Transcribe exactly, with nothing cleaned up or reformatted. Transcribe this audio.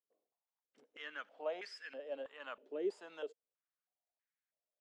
in a place in a, in a, in a place in this